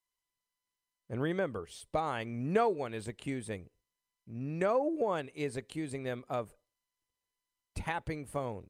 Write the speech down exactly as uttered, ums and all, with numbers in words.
And remember, spying, no one is accusing. No one is accusing them of tapping phones.